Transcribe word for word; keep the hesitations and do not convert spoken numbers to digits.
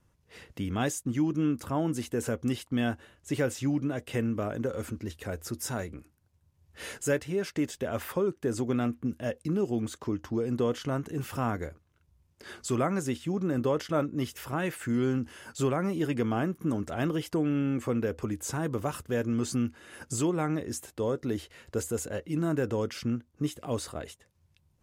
Die meisten Juden trauen sich deshalb nicht mehr, sich als Juden erkennbar in der Öffentlichkeit zu zeigen. Seither steht der Erfolg der sogenannten Erinnerungskultur in Deutschland in Frage. Solange sich Juden in Deutschland nicht frei fühlen, solange ihre Gemeinden und Einrichtungen von der Polizei bewacht werden müssen, solange ist deutlich, dass das Erinnern der Deutschen nicht ausreicht.